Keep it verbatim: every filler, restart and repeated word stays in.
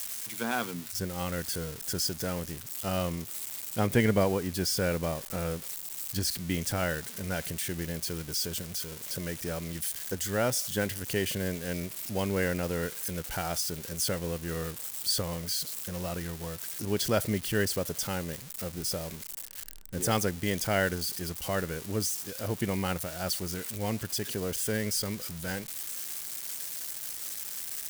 Thank you for having me. It's an honor to to sit down with you. Um, I'm thinking about what you just said about uh, just being tired and not contributing to the decision to, to make the album. You've addressed gentrification in, in one way or another in the past in, in several of your songs and a lot of your work, which left me curious about the timing of this album. It yeah. sounds like being tired is, is a part of it. Was I hope you don't mind if I ask, was there one particular thing, some event